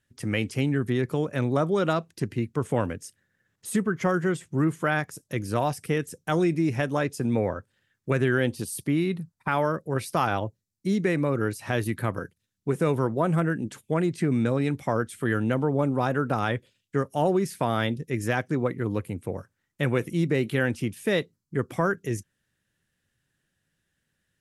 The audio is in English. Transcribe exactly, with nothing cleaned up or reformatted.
to maintain your vehicle and level it up to peak performance. Superchargers, roof racks, exhaust kits, L E D headlights, and more. Whether you're into speed, power, or style, eBay Motors has you covered. With over one hundred twenty-two million parts for your number one ride or die, you'll always find exactly what you're looking for. And with eBay Guaranteed Fit, your part is